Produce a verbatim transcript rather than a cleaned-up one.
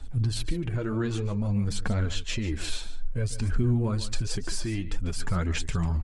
A dispute had arisen among the Scottish chiefs as to who was to succeed to the Scottish throne.